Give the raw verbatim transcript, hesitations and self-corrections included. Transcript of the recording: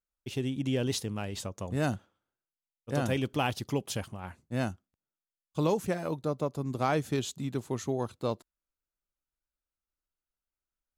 Weet je, die idealist in mij is dat dan. Ja. Dat ja. dat hele plaatje klopt, zeg maar. Ja. Geloof jij ook dat dat een drive is die ervoor zorgt dat